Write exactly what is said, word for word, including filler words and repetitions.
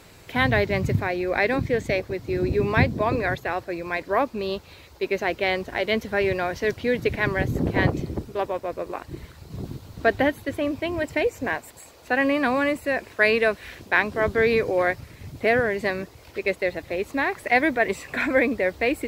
can't identify you, I don't feel safe with you, you might bomb yourself or you might rob me because I can't identify you, no security cameras can't blah blah blah blah blah. But that's the same thing with face masks. Suddenly no one is afraid of bank robbery or terrorism because there's a face mask. Everybody's covering their faces